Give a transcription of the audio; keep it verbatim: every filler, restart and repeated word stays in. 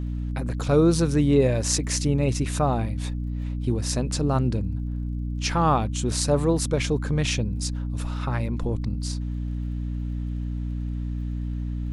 At the close of the year sixteen eighty-five, he was sent to London, charged with several special commissions of high importance.